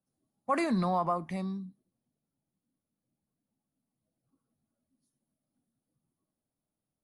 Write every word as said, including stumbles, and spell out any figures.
What do you know about him?